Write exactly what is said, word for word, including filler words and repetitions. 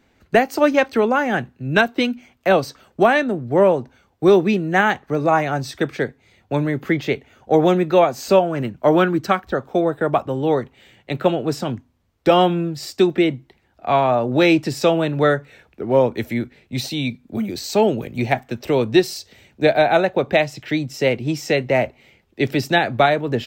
That's all you have to rely on. Nothing else. Why in the world will we not rely on scripture when we preach it, or when we go out soul winning, or when we talk to our coworker about the Lord and come up with some dumb, stupid uh, way to soul win where, well, if you, you see, when you soul win, you have to throw this. I like what Pastor Creed said. He said that if it's not Bible, there's